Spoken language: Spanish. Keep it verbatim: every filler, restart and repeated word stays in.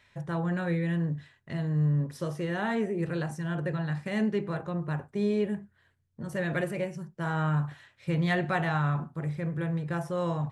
Está bueno vivir en, en sociedad y, y relacionarte con la gente y poder compartir. No sé, me parece que eso está genial para, por ejemplo, en mi caso.